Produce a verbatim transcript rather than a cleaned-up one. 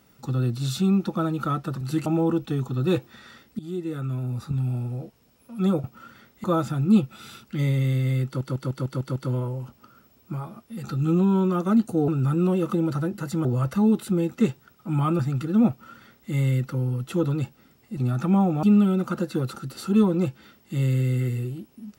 ことで、地震とか何かあったとき守るということで、家であのそのねお母さんにえっとととととととまあえっと布の中にこう何の役にも立ちません綿を詰めて回りませんけれども、えっとちょうどね頭を金のような形を作って、それをね、えー、